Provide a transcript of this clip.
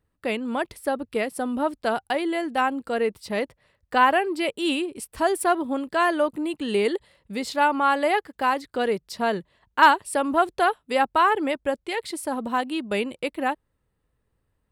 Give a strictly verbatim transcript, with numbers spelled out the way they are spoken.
लोकनि मठसभकेँ सम्भवतः एहि लेल दान करैत छथि कारण जे ई स्थलसब हुनकालोकनिक लेल विश्रामालयक काज करैत छल आ सम्भवतः व्यापारमे प्रत्यक्ष सहभागी बनि एकरा